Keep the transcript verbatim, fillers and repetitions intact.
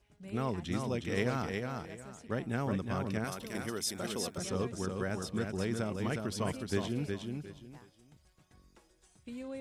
Technologies like A I. A I. Right now right in the now podcast, the you can hear a special episode where Brad Smith lays out Microsoft's vision. vision.